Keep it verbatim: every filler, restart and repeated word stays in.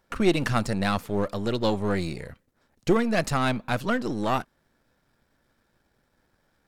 Creating content now for a little over a year. During that time, I've learned a lot.